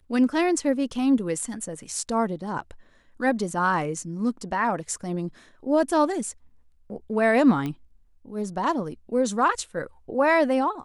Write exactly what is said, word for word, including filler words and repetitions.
When Clarence Hervey came to his senses, he started up, rubbed his eyes, and looked about, exclaiming, "What's all this? Where am I? Where's Baddeley? Where's Rochfort? Where are they all?"